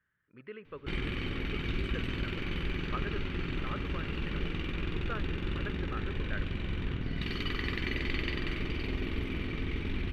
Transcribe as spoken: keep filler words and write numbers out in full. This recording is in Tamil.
மிதிலை பகுதியில் மகதத்தில் சாதுவாணி தினம் புத்தாண்டு மதத்தினமாக கொண்டாடும்.